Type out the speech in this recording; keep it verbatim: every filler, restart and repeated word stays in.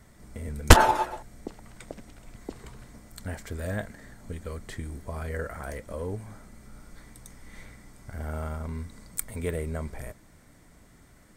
in the middle. After that, we go to wire I O um, and get a numpad.